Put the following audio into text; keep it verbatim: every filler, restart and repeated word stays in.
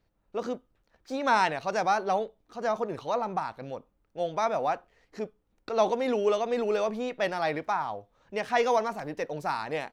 แล้วคือพี่มาเนี่ยเข้าใจว่าแล้วเข้าใจว่าคนอื่นเขาก็ลำบากกันหมดงงป่ะแบบว่าคือเราก็ไม่รู้เราก็ไม่รู้เลยว่าพี่เป็นอะไรหรือเปล่าเนี่ยไข้ก็วันมาสามสิบเจ็ดองศาเนี่ย